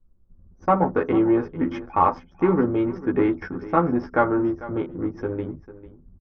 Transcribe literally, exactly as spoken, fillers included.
Some of the areas reached past still remains today through some discoveries made recently.